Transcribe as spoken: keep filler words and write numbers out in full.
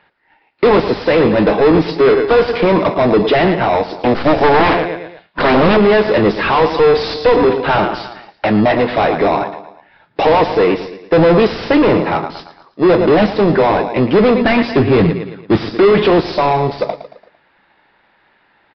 It was the same when the Holy Spirit first came upon the Gentiles in Caesarea. Cornelius and his household spoke with tongues and magnified God. Paul says that when we sing in tongues, we are blessing God and giving thanks to Him with spiritual songs